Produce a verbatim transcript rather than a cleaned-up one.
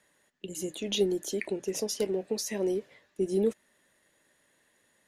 Les études génétiques ont essentiellement concerné des dinoflagellata.